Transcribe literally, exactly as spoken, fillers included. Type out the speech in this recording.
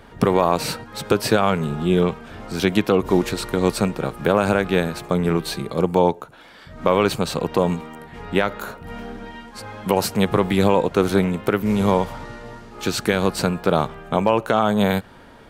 Pro vás speciální díl s ředitelkou Českého centra v Bělehradě, s paní Lucí Orbok. Bavili jsme se o tom, jak vlastně probíhalo otevření prvního Českého centra na Balkáně,